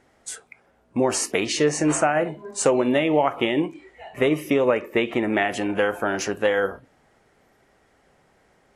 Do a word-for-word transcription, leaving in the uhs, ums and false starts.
more spacious inside. So when they walk in, they feel like they can imagine their furniture, their